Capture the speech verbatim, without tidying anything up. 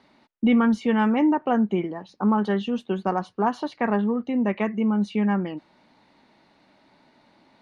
Dimensionament de plantilles, amb els ajustos de les places que resultin d'aquest dimensionament.